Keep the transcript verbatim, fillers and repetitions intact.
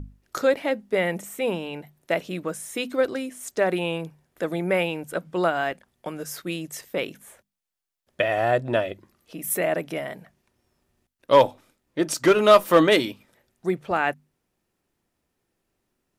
could have been seen that he was secretly studying the remains of blood on the Swede's face. Bad night, he said again. Oh, it's good enough for me, replied